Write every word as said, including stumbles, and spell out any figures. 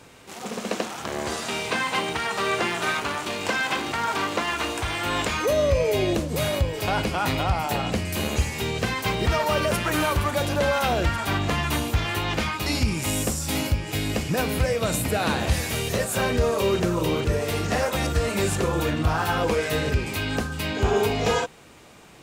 You know what? Let's bring Africa to the world. East, Mel Flavor style. It's a no, no day. Everything is going my way.